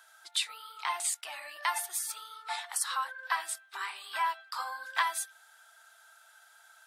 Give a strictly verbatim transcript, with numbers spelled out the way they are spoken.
The tree as scary as the sea, as hot as fire, cold as